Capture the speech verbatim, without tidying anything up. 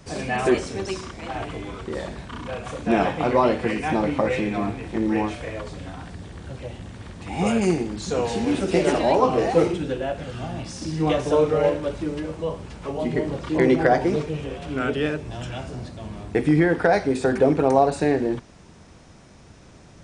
It's really pretty. Yeah. No, I bought it because it's not a carcinogen anymore. Okay. Dang. So you're taking all of it. To the lab. Nice. You want to blow dry material? Look. Did you hear, hear any cracking? Not yet. No, nothing's going on. If you hear a cracking, start dumping a lot of sand in.